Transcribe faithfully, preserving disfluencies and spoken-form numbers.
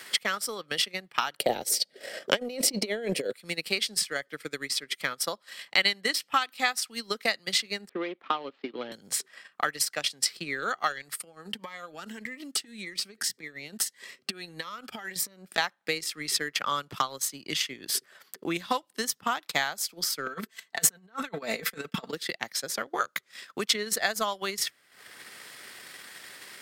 Council of Michigan podcast. I'm Nancy Derringer, Communications Director for the Research Council, and in this podcast we look at Michigan through a policy lens. Our discussions here are informed by our one hundred two years of experience doing nonpartisan, fact-based research on policy issues. We hope this podcast will serve as another way for the public to access our work, which is, as always,